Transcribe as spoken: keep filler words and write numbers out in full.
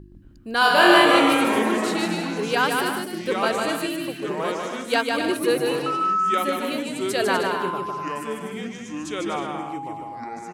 ناگالینڈ حکومت چھِ ریاست تہٕ مرکزی حکومت یا کُنہِ ذٲتی ذٔریعہٕ چلاونہٕ یِوان۔